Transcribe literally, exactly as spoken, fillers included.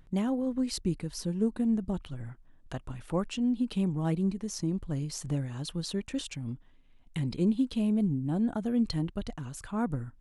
Now will we speak of Sir Lucan the butler, that by fortune he came riding to the same place thereas was Sir Tristram, and in he came in none other intent but to ask harbour.